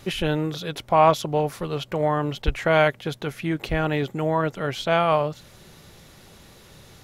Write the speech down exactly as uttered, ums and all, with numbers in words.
it's possible for the storms to track just a few counties north or south.